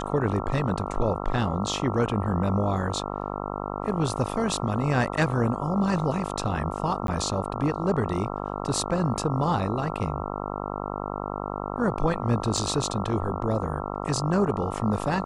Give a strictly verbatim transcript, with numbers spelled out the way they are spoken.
quarterly payment of twelve pounds, she wrote in her memoirs, "It was the first money I ever in all my lifetime thought myself to be at liberty to spend to my liking." Her appointment as assistant to her brother is notable from the fact